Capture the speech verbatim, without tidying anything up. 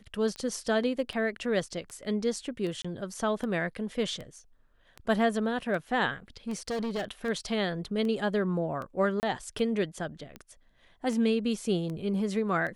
project was to study the characteristics and distribution of South American fishes, but as a matter of fact, he studied at first hand many other more or less kindred subjects, as may be seen in his remarks